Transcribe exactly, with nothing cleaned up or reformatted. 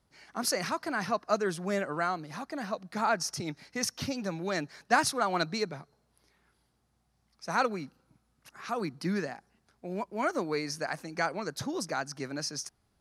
I'm saying, how can I help others win around me? How can I help God's team, his kingdom win? That's what I want to be about. So how do we, how do we do that? Well, one of the ways that I think God, one of the tools God's given us is